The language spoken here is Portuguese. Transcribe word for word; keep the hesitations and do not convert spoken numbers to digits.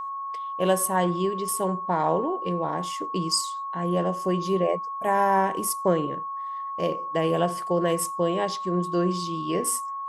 Ela saiu de São Paulo, eu acho, isso. Aí ela foi direto para Espanha. É, daí ela ficou na Espanha, acho que uns dois dias.